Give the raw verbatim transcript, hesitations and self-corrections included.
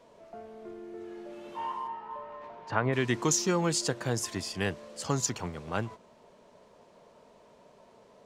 장애를 딛고 수영을 시작한 스리 씨는 선수 경력만